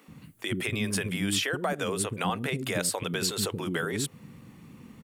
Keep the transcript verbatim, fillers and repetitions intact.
The opinions and views shared by those of non-paid guests on the business of blueberries